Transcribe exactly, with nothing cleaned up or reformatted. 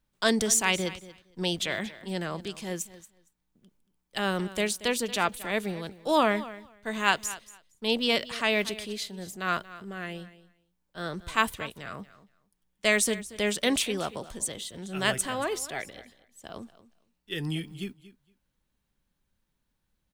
undecided major, you know, because um, there's there's a job for everyone. Or perhaps maybe a, higher education is not my um, path right now. There's a there's entry level positions, and that's how I started. So, and you you